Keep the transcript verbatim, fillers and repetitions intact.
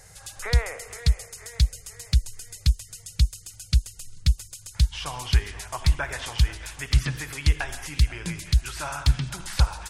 Changé, en pile bagage changé. Depuis sept février, Haïti libéré. Joue ça, tout ça,